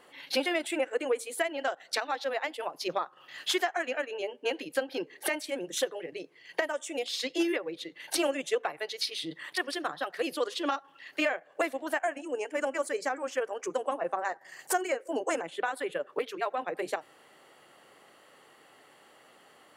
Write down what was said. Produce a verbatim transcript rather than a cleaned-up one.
行政院去年核定为期三年的强化社会安全网计划，需在二零二零年年底增聘三千名的社工人力，但到去年十一月为止，进用率只有百分之七十，这不是马上可以做的事吗？第二，卫福部在二零一五年推动六岁以下弱势儿童主动关怀方案，增列父母未满十八岁者为主要关怀对象。